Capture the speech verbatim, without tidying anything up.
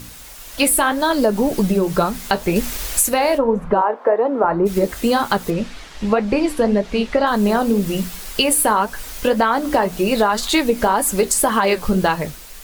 ਕਿਸਾਨਾਂ, ਲਘੂ ਉਦਯੋਗਾਂ ਅਤੇ ਸਵੈ ਰੋਜ਼ਗਾਰ ਕਰਨ ਵਾਲੇ ਵਿਅਕਤੀਆਂ ਅਤੇ ਵੱਡੇ ਸਨਅਤੀ ਘਰਾਣਿਆਂ ਨੂੰ ਵੀ ਇਹ ਸਾਖ ਪ੍ਰਦਾਨ ਕਰਕੇ ਰਾਸ਼ਟਰੀ ਵਿਕਾਸ ਵਿੱਚ ਸਹਾਇਕ ਹੁੰਦਾ ਹੈ।